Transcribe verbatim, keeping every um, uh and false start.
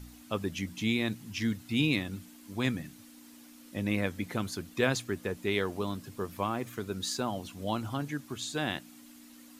of the Judean Judean women, and they have become so desperate that they are willing to provide for themselves one hundred percent